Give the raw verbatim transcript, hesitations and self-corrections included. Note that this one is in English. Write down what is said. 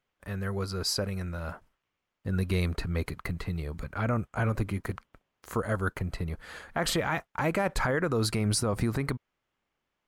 and there was a setting in the in the game to make it continue, but I don't I don't think you could forever continue. Actually, I, I got tired of those games though. If you think